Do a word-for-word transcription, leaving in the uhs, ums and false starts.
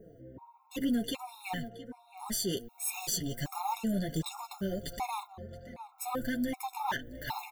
日々の気分やもし生死に関わるような出来事が起きたら、その考え方は変える